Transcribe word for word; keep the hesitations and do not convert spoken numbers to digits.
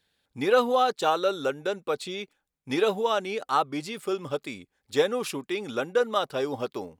Nirahua Chalal London પછી નિરહુઆની આ બીજી ફિલ્મ હતી જેનું શૂટિંગ લંડનમાં થયું હતું.